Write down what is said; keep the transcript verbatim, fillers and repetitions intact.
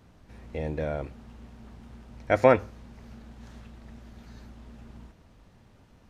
and um, have fun.